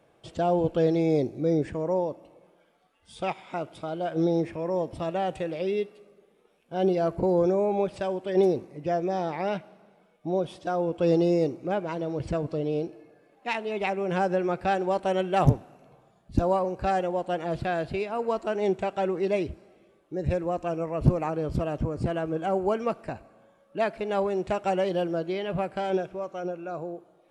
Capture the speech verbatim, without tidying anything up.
مستوطنين من شروط صحة صلاة من شروط صلاة العيد أن يكونوا مستوطنين، جماعة مستوطنين. ما معنى مستوطنين؟ يعني يجعلون هذا المكان وطنا لهم، سواء كان وطن أساسي أو وطن انتقلوا إليه، مثل وطن الرسول عليه الصلاة والسلام الأول مكة، لكنه انتقل إلى المدينة فكانت وطنا له